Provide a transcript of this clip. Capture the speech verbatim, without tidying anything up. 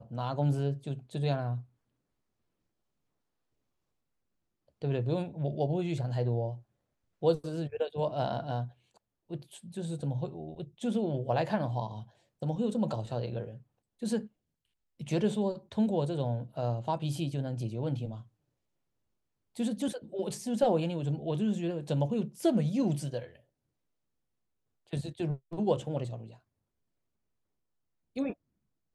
拿工资就就这样啊，对不对？不用我我不会去想太多，我只是觉得说，呃呃呃，我就是怎么会，我就是我来看的话啊，怎么会有这么搞笑的一个人？就是觉得说通过这种呃发脾气就能解决问题吗？就是就是我就在我眼里，我怎么我就是觉得怎么会有这么幼稚的人？就是就如果从我的角度讲，因为